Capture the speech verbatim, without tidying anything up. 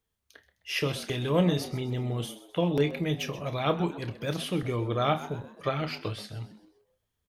Šios kelionės minimos to laikmečio arabų ir persų geografų raštuose.